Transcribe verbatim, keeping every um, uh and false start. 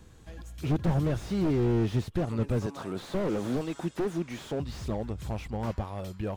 Je t'en remercie et j'espère ne pas être le seul. Vous en écoutez, vous, du son d'Islande, franchement, à part euh, Björk.